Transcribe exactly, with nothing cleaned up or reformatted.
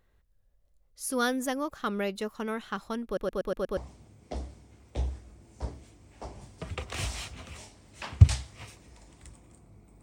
ছুৱানজাঙক সাম্ৰাজ্যখনৰ শাসন